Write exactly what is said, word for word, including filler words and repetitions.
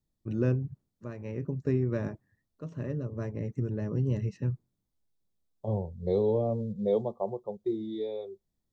Mình lên vài ngày ở công ty và có thể là vài ngày thì mình làm ở nhà thì sao? Ồ, nếu um, nếu mà có một công ty